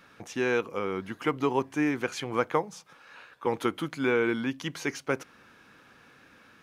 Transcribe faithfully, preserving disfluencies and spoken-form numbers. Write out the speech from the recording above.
Entière euh, du Club Dorothée version vacances, quand euh, toute l'équipe s'expatrie.